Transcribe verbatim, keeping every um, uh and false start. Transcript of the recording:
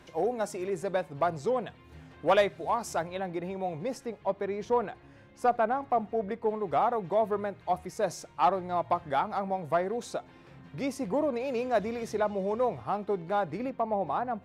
o nga si Elizabeth Banzon. Walay puas ang ilang ginhimong misting operation sa tanang pampublikong lugar o government offices aron nga mapakgang ang mong virus. Gisiguro niini nga dili sila mohunong hangtod nga dili pa mahuman ang